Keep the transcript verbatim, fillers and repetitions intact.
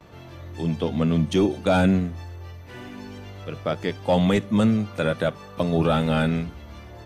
untuk menunjukkan berbagai komitmen terhadap pengurangan